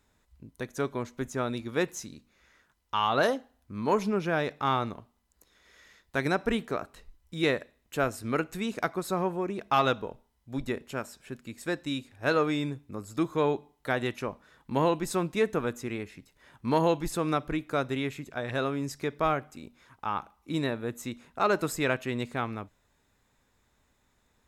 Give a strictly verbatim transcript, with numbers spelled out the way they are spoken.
tak celkom špeciálnych vecí. Ale možno, že aj áno. Tak napríklad je čas mŕtvych, ako sa hovorí, alebo bude čas všetkých svätých, Halloween, noc duchov, kadečo. Mohol by som tieto veci riešiť. Mohol by som napríklad riešiť aj halloweenské party a iné veci, ale to si radšej nechám na...